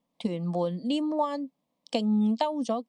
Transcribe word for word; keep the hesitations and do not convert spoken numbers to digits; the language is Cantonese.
屯門稔灣徑兜咗